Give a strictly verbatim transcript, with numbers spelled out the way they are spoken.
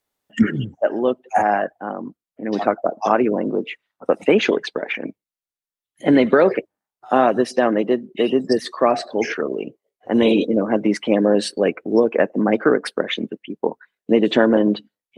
that looked at, um, you know, we talked about body language, about facial expression, and they broke uh, this down. They did they did this cross culturally, and they you know had these cameras like look at the micro expressions of people, and they determined